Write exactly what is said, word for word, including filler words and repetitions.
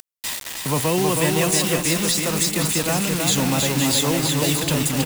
Vaovao avy any Antsia be no sy taratsika ny fiarahana izao maraina izao olona efatra amin'ny